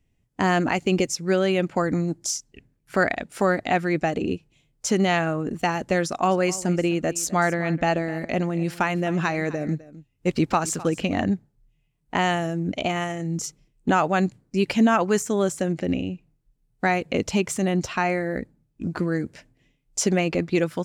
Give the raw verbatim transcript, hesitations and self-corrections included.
Um, I think it's really important for for everybody to know that there's always somebody that's smarter and better, and when you find them, hire them if you possibly can. Um, and not one, you cannot whistle a symphony, right? It takes an entire group to make a beautiful